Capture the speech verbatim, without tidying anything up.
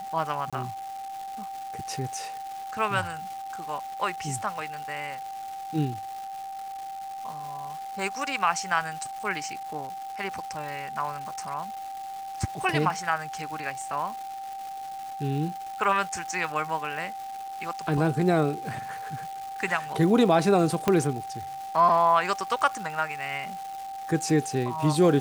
맞아, 맞아. 어, 그치, 그치. 그러면은 아, 그거 어이 음, 비슷한 거 있는데 음, 어 개구리 맛이 나는 초콜릿이 있고 해리포터에 나오는 것처럼 초콜릿 오케이. 맛이 나는 개구리가 있어. 음. 그러면 둘 중에 뭘 먹을래? 이것도 아니, 난 본 그냥 그냥 뭐. 개구리 맛이 나는 초콜릿을 먹지. 어 이것도 똑같은 맥락이네. 그치, 그치. 어 비주얼이